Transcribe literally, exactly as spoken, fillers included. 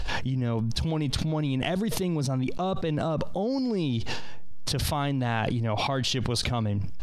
you know, twenty twenty, and everything was on the up and up, only to find that, you know, hardship was coming.